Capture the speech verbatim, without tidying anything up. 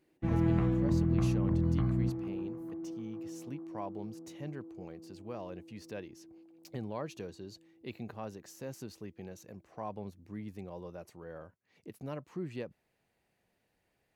has been impressively shown to decrease pain, fatigue, sleep problems, tender points as well in a few studies. In large doses, it can cause excessive sleepiness and problems breathing, although that's rare. It's not approved yet.